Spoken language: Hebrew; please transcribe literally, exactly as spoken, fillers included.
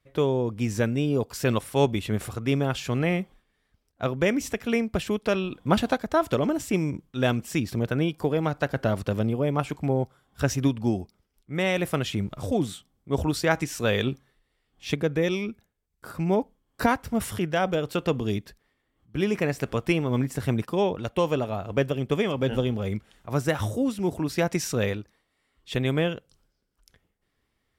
או גזעני או קסנופובי שמפחדים מהשונה, הרבה מסתכלים פשוט על מה שאתה כתבת, לא מנסים להמציא. זאת אומרת, אני קורא מה אתה כתבת, ואני רואה משהו כמו חסידות גור. מאה אלף אנשים, אחוז מאוכלוסיית ישראל, שגדל כמו קט מפחידה בארצות הברית, בלי להיכנס לפרטים, אני ממליץ לכם לקרוא, לטוב ולרע, הרבה דברים טובים, הרבה דברים רעים, אבל זה אחוז מאוכלוסיית ישראל, שאני אומר,